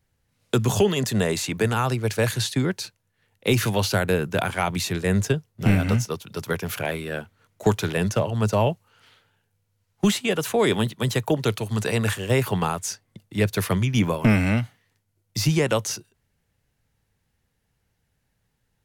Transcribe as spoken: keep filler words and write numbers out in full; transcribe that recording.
Het begon in Tunesië. Ben Ali werd weggestuurd. Even was daar de, de Arabische lente. Nou ja, mm-hmm. dat, dat, dat werd een vrij uh, korte lente al met al. Hoe zie je dat voor je? Want, want jij komt er toch met enige regelmaat. Je hebt er familie wonen. Mm-hmm. Zie jij dat